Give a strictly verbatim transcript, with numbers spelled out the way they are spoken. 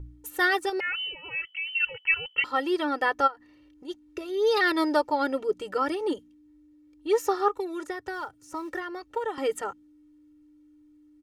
साँझमा हलिरहँदा त निकै आनन्दको अनुभूति गरेँ नि। यो सहरको ऊर्जा त सङ्क्रामक पो रहेछ।